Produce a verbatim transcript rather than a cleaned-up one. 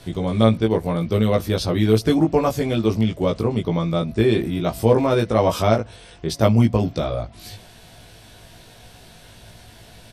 mi comandante, por Juan Antonio García Sabido. Este grupo nace en el dos mil cuatro, mi comandante, y la forma de trabajar está muy pautada.